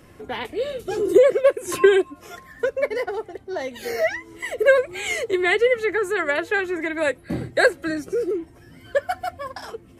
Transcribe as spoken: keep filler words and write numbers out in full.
That's true. I'm gonna hold it like this. You know, imagine if she goes to a restaurant, she's gonna be like, yes, please.